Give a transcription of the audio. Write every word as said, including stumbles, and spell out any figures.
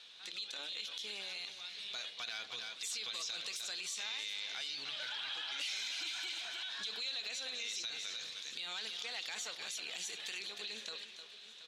temita es que para, para contextualizar, sí, contextualizar eh, hay unos cartelitos que dicen yo cuido la casa de mi vecino, mi mamá les cuida la casa, pues así, es terrible opulento.